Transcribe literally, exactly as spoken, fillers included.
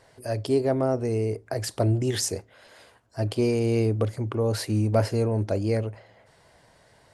a qué gama de a expandirse, a qué, por ejemplo, si va a ser un taller